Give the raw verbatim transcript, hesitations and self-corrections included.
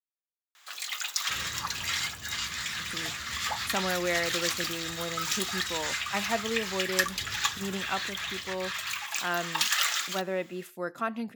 Somewhere where there was maybe more than two people. I heavily avoided meeting up with people, um, whether it be for content